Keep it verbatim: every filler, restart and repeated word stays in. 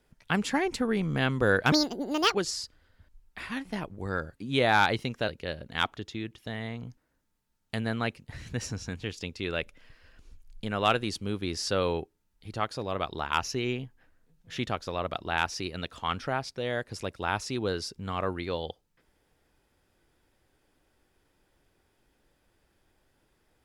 I'm trying to remember. I mean, that was, how did that work? Yeah, I think that like an aptitude thing. And then like, this is interesting too, like, you know, a lot of these movies, so he talks a lot about Lassie. She talks a lot about Lassie and the contrast there, because like Lassie was not a real